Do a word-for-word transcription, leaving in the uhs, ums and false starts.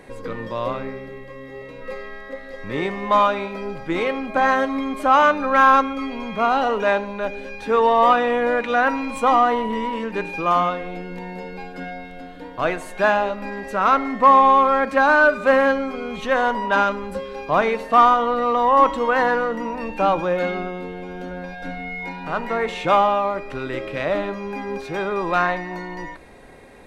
has gone by. Me mind been bent on rambling, to Ireland's isle did fly. I stamped on board a vision and I followed with the will, and I shortly came to anchor